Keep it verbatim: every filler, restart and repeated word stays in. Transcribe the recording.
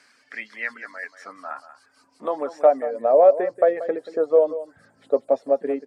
приемлемая цена. Но мы сами виноваты, поехали в сезон, чтобы посмотреть